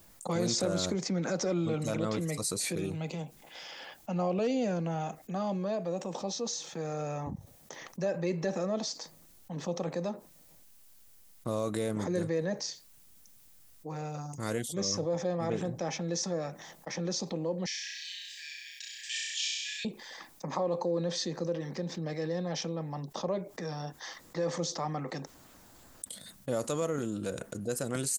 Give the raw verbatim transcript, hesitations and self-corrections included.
وهي وانت السايبر سكيورتي من اتقل وانت المجالات في ناوي المج... تتخصص في في ايه؟ المجال. انا والله انا نوعا ما بدات اتخصص في، ده بقيت داتا اناليست من فتره كده، اه جامد محلل ده. بيانات. عارف ولسه اه. بقى فاهم، عارف ب- انت، عشان لسه عشان لسه طلاب مش، بحاول اقوي نفسي قدر الامكان في المجال يعني، عشان لما نتخرج آه، تلاقي فرصة عمل وكده. يعتبر الداتا اناليست